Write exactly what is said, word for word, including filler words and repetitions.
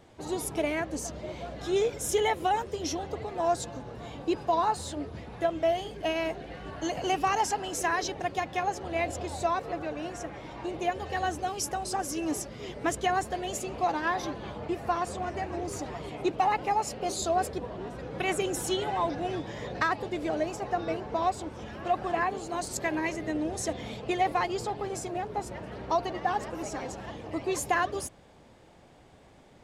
Os credos que se levantem junto conosco e possam também é, levar essa mensagem para que aquelas mulheres que sofrem a violência entendam que elas não estão sozinhas, mas que elas também se encorajem e façam a denúncia. E para aquelas pessoas que presenciam algum ato de violência também possam procurar os nossos canais de denúncia e levar isso ao conhecimento das autoridades policiais, porque o Estado